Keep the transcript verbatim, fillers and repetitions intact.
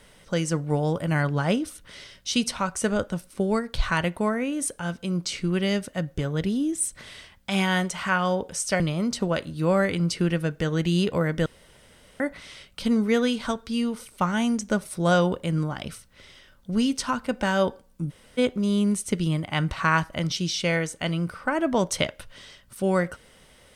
plays a role in our life. She talks about the four categories of intuitive abilities and how starting into what your intuitive ability or ability can really help you find the flow in life. We talk about what it means to be an empath, and she shares an incredible tip for